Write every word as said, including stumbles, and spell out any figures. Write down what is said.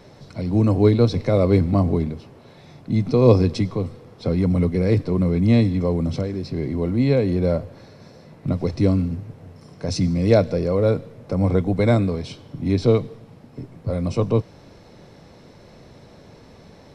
algunos vuelos es cada vez más vuelos. Y todos de chicos sabíamos lo que era esto. Uno venía y iba a Buenos Aires y volvía y era una cuestión casi inmediata, y ahora estamos recuperando eso. Y eso para nosotros